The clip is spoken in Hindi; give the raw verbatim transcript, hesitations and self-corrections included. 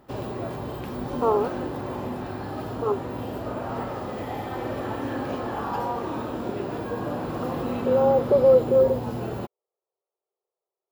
हाँ हाँ मैं तो बोलती हूँ